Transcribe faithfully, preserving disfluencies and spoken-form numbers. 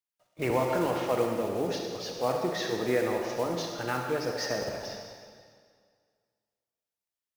Igual que en el Fòrum d'August, els pòrtics s'obrien al fons en àmplies exedres.